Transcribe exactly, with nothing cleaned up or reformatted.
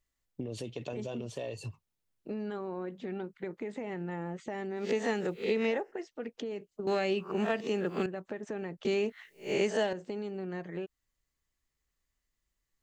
No sé qué tan sano sea eso. No, yo no creo que sea nada sano. Empezando primero, pues porque tú ahí compartiendo con la persona que estás teniendo una relación